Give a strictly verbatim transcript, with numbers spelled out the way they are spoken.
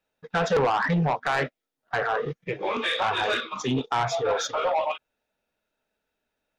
家姐話興和街係喺屯門，但係唔知巴士路線。